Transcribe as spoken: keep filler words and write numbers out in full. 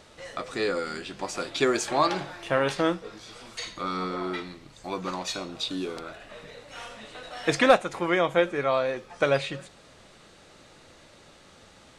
Après, euh, j'ai pensé à K R S One. K R S One. Euh, on va balancer un petit... Euh... Est-ce que là t'as trouvé en fait et alors t'as la shit?